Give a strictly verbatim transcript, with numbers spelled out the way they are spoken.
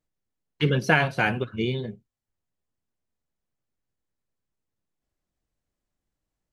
ที่มันสร้างสรรค์กว่านี้